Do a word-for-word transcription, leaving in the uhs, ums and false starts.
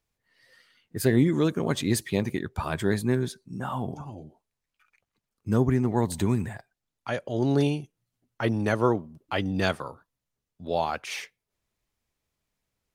It's like, are you really going to watch E S P N to get your Padres news? No. No. Nobody in the world's doing that. I only, I never, I never watch